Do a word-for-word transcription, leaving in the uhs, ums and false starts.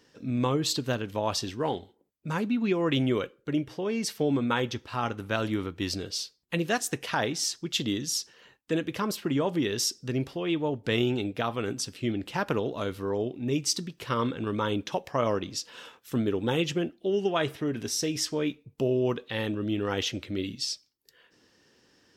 most of that advice is wrong. Maybe we already knew it, but employees form a major part of the value of a business. And if that's the case, which it is, then it becomes pretty obvious that employee well-being and governance of human capital overall needs to become and remain top priorities from middle management all the way through to the C-suite, board and remuneration committees.